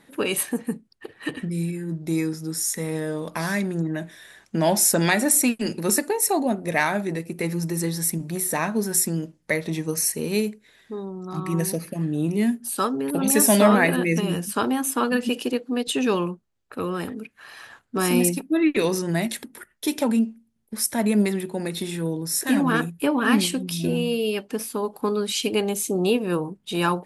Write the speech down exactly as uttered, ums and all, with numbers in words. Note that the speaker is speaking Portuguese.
Pois. Meu Deus do céu. Ai, menina. Nossa, mas assim, você conheceu alguma grávida que teve uns desejos assim bizarros assim perto de você? Alguém da Não. sua família? Só mesmo Ou a minha vocês são normais sogra, é, mesmo? só a minha sogra que queria comer tijolo, que eu lembro. Nossa, mas Mas que curioso, né? Tipo, por que que alguém gostaria mesmo de comer tijolo, eu, a- sabe? eu Ai, acho menina. que a pessoa, quando chega nesse nível de algo